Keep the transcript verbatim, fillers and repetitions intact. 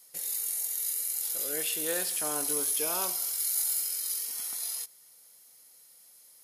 So there she is, trying to do its job.